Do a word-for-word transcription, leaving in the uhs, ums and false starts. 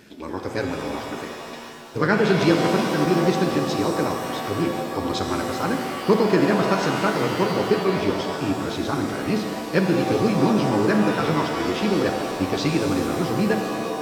la roca ferma de la nostra fe. De vegades ens hi hem referit de manera més tangencial que d'altres. Avui, com la setmana passada, tot el que direm ha estat centrat a l'entorn del fet religiós i, precisant encara més, hem de dir que avui no ens mourem de casa nostra i així veurem, i que sigui de manera resumida,